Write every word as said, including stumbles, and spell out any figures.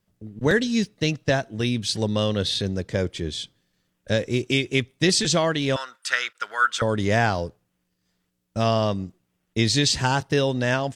Where do you think that leaves Lemonis and the coaches? Uh, if, if this is already on tape, the word's already out, um, is this Highfield now